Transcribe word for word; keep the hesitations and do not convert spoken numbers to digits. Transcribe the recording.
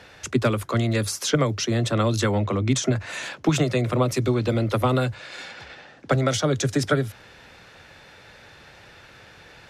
Szpital w Koninie wstrzymał przyjęcia na oddział onkologiczny. Później te informacje były dementowane. Pani marszałek, czy w tej sprawie...